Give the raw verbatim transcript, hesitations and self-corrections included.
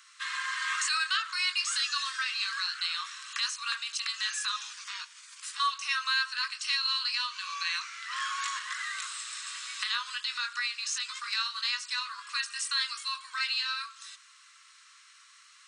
So in my brand new single on radio right now, that's what I mentioned in that song about small town life that I can tell all of y'all know about. And I want to do my brand new single for y'all and ask y'all to request this thing with local radio.